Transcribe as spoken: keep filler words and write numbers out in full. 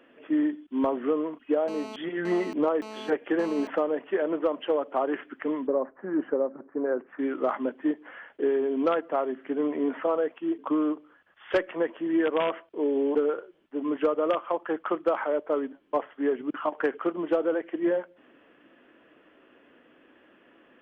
که مزن یعنی جیوی نایت شکرین انسانه که انظام چوا تعریف بکن براستی شرافتین الچی رحمتی نایت تعریف کردن انسانه که که سکنکی راست و مجادله خلق کرد حیاتا بس بیاج خلق کرد مجادله کریه